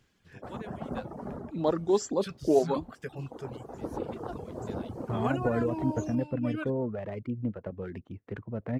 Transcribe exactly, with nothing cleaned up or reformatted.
どこでもいいだろう。Margot Sladkova。すごくて本当に。हाँ bird watching पसंद है पर मेरे को वैरायटीज नहीं पता बर्ड की। तेरे को पता है